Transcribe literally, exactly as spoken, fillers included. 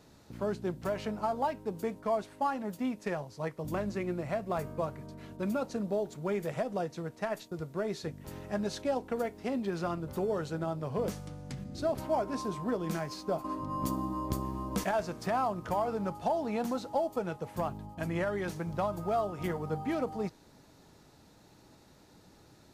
First impression, I like the big car's finer details, like the lensing in the headlight buckets, the nuts and bolts way the headlights are attached to the bracing, and the scale-correct hinges on the doors and on the hood. So far, this is really nice stuff. As a town car, the Napoleon was open at the front, and the area has been done well here with a beautifully